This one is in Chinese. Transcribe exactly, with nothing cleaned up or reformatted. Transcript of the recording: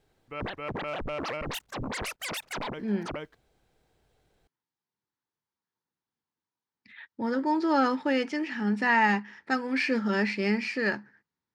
嗯。我的工作会经常在办公室和实验室。